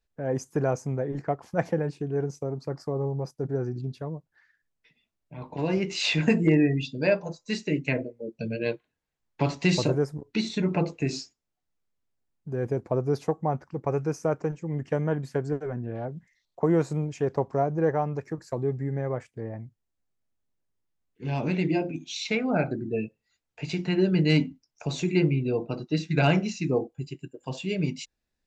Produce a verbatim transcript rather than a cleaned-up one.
e, istilasında ilk aklına gelen şeylerin sarımsak soğan olması da biraz ilginç ama. Ya kolay yetişiyor diye demiştim. Veya patates de ekerdim muhtemelen. Patates, Patates bir sürü patates. evet, evet, patates çok mantıklı. Patates zaten çok mükemmel bir sebze bence ya. Koyuyorsun şey toprağa direkt anında kök salıyor büyümeye başlıyor yani. Ya öyle bir, ya bir şey vardı bir de. Peçetede mi ne, fasulye miydi o patates, bir de hangisiydi o peçetede, fasulye miydi?